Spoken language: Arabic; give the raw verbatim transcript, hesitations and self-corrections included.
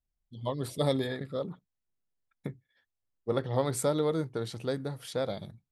الحوار مش سهل يعني خالص. بقول لك الحوار مش سهل برضه، انت مش هتلاقي ده في الشارع يعني.